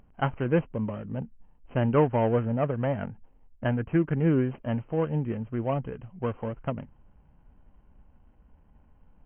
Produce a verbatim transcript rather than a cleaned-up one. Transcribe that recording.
After this bombardment, Sandoval was another man, and the two canoes and four Indians we wanted were forthcoming.